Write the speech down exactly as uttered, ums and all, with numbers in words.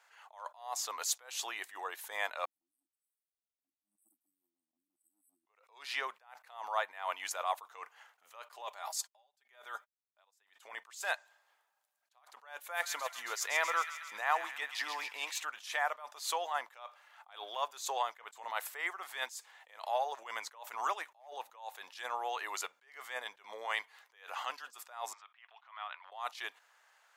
are awesome, especially if you are a fan of. Go to ogio dot com right now and use that offer code THECLUBHOUSE. All together, that'll save you twenty percent. Talk to Brad Faxon about the U S Amateur. Now we get Julie Inkster to chat about the Solheim Cup. I love the Solheim Cup. It's one of my favorite events in all of women's golf and really all of golf in general. It was a big event in Des Moines. They had hundreds of thousands of people come out and watch it.